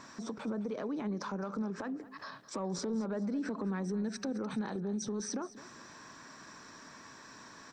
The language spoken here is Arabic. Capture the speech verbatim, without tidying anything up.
الصبح بدري قوي، يعني اتحركنا الفجر فوصلنا بدري، فكنا عايزين نفطر. رحنا البان سويسرا